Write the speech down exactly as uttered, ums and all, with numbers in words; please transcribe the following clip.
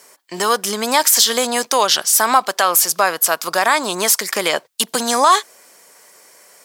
Да вот для меня, к сожалению, тоже. Сама пыталась избавиться от выгорания несколько лет. И поняла...